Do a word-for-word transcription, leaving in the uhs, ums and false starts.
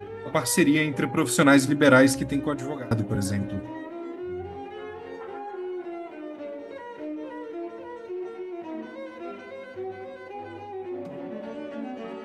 a parceria entre profissionais liberais que tem com o advogado, por exemplo.